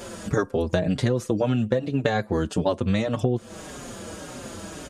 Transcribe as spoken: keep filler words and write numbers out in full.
Purple that entails the woman bending backwards while the man holds